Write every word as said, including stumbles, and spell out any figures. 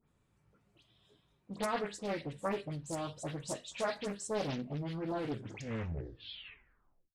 The drivers scared to freight themselves over such treacherous footing and then reloaded the camels.